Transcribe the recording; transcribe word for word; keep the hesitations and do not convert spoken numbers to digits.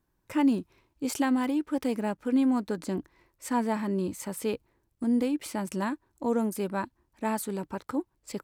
खानि इस्लामारि फोथायग्राफोरनि मददजों शाहजाहाननि सासे उन्दै फिसाज्ला औरंजेबआ राजउलाफादखौ सेख'